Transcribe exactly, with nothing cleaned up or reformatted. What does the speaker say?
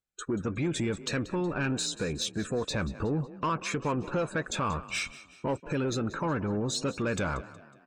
with the beauty of temple and space before temple, arch upon perfect arch, of pillars and corridors that led out.